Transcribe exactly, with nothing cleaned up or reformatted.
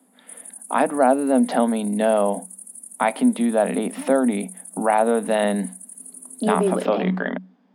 I'd rather them tell me no, I can do that at eight thirty rather than not fulfill the agreement.